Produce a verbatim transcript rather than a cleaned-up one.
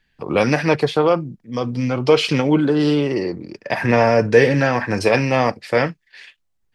لان احنا كشباب ما بنرضاش نقول ايه احنا اتضايقنا واحنا زعلنا، فاهم؟